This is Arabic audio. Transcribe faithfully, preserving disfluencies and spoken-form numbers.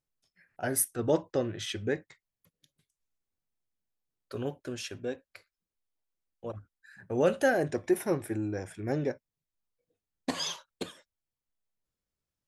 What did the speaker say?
عايز تبطن الشباك؟ تنط من الشباك؟ هو هو انت انت بتفهم في ال- في المانجا؟